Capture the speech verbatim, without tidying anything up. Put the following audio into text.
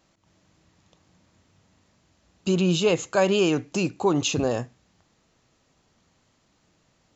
переезжай в корею ты конченная